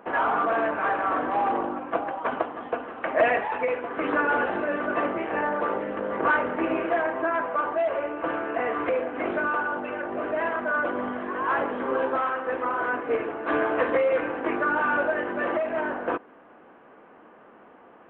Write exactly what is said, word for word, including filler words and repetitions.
Es gibt sicher schöne Dinge, ein jeder Tag verfehlt. Es gibt sicher mehr zu lernen, als Schulmathematik. Es gibt sicher Dinge.